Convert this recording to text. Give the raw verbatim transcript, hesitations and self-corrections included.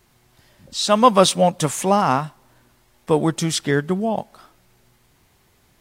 Some of us want to fly, but we're too scared to walk.